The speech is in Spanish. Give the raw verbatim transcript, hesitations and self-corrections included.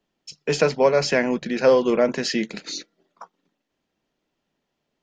Estas bolas se han utilizado durante siglos.